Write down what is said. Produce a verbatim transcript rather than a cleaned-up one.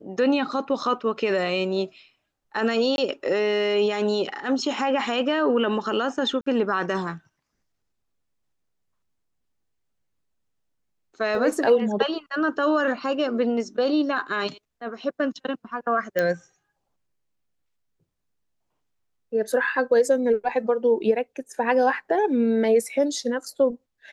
الدنيا خطوة خطوة كده يعني. انا ايه آه يعني امشي حاجة حاجة، ولما اخلصها اشوف اللي بعدها. فبس كويس قوي بالنسبة الموضوع. لي ان انا اطور حاجة، بالنسبة لي لا يعني. انا بحب انشغل في حاجة واحدة بس. هي بصراحة حاجة كويسة ان الواحد برضو يركز في حاجة واحدة، ما يسحنش نفسه